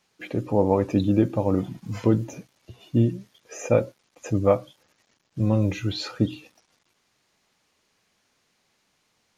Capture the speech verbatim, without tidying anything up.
Réputé pour avoir été guidé par le Bodhisattva Manjushri.